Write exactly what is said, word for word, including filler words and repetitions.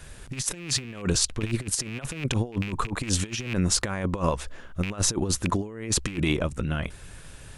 These things he noticed, but he could see nothing to hold Mukoki's vision in the sky above, unless it was the glorious beauty of the night.